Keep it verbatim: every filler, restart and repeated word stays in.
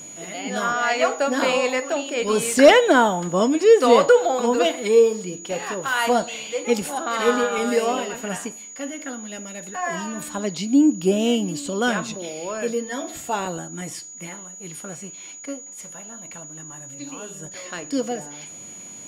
É, não, ah, eu também, não, ele é tão querido. Você não, vamos dizer. Todo mundo. Como é ele, que é seu Ai, fã. Ele, ele, ah, ele, ele olha e fala assim, cadê aquela mulher maravilhosa? Ah, ele não fala de ninguém, Solange. Amor. Ele não fala, mas dela, ele fala assim, você vai lá naquela mulher maravilhosa? Ai, tu vai assim,